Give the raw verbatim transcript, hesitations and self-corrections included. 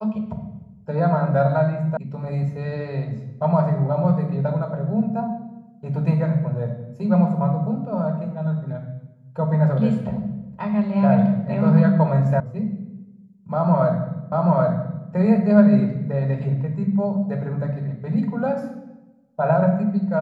poquito. Te voy a mandar la lista y tú me dices, vamos a decir, jugamos de que yo te hago una pregunta y tú tienes que responder. Sí, vamos sumando puntos a ver quién gana al final. ¿Qué opinas sobre eso? Listo, hágale, Dale, hágale. de entonces voy una. a comenzar, ¿sí? Vamos a ver, vamos a ver. Te de- dejo elegir, de elegir qué tipo de pregunta quieres. Películas, palabras típicas